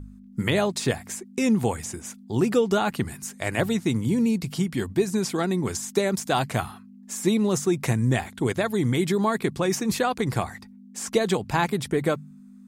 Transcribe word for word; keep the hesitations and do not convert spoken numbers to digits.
Mail checks, invoices, legal documents, and everything you need to keep your business running with Stamps dot com. Seamlessly connect with every major marketplace and shopping cart. Schedule package pickup